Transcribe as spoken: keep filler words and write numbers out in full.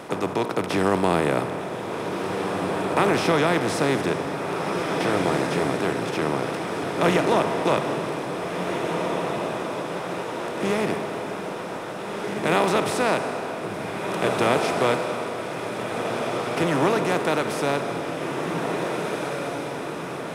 of the book of Jeremiah. I'm going to show you, I even saved it. Jeremiah, Jeremiah, there it is, Jeremiah. Oh yeah, look, look. He ate it. And I was upset at Dutch, but can you really get that upset?